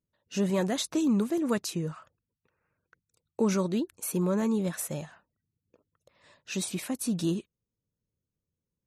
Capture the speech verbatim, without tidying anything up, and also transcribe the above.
Je viens d'acheter une nouvelle voiture. Aujourd'hui, c'est mon anniversaire. Je suis fatiguée.